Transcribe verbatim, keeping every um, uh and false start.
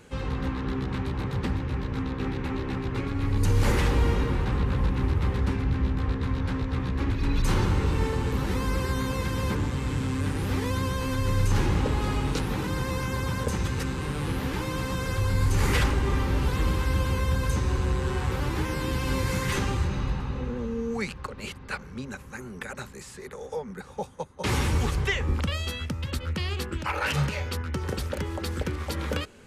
Uy, con estas minas dan ganas de ser hombre. Oh, oh, oh. ¡Usted! ¡Arranque!